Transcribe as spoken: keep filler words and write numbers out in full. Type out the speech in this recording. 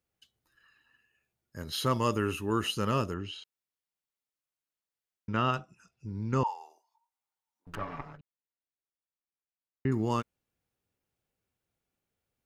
and some others worse than others, not know God. We want